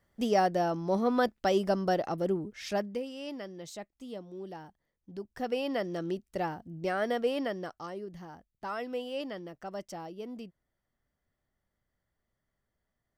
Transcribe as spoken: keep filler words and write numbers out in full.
ವ್ಯಕ್ತಿಯಾದ ಮೊಹಮ್ಮದ್ ಪೈಗಂಬರ್ ಅವರು ಶ್ರದ್ಧೆಯೇ ನನ್ನ ಶಕ್ತಿಯ ಮೂಲ, ದುಃಖವೇ ನನ್ನ ಮಿತ್ರ, ಜ್ಞಾನವೇ ನನ್ನ ಆಯುಧ, ತಾಳ್ಮೆಯೇ ನನ್ನ ಕವಚ ಎಂದಿದ್ದಾರೆ.